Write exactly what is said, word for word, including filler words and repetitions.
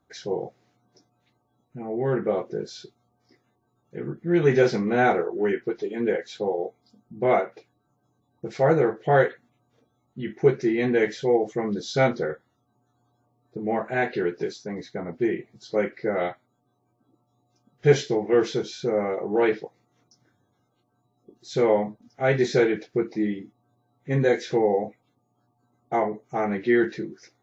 So, now a word about this. It really doesn't matter where you put the index hole, but the farther apart you put the index hole from the center, the more accurate this thing's going to be. It's like uh, pistol versus uh, a rifle. So I decided to put the index hole out on a gear tooth.